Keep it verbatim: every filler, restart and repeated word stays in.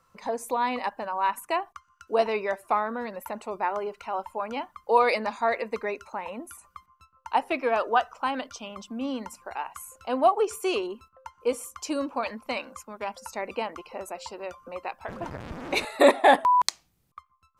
coastline up in Alaska, whether you're a farmer in the Central Valley of California or in the heart of the Great Plains, I figure out what climate change means for us. And what we see is two important things. We're going to have to start again because I should have made that part quicker.